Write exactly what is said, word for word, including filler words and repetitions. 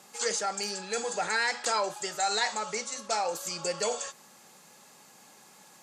Fresh, I mean limos behind coffins. I like my bitches bossy, but don't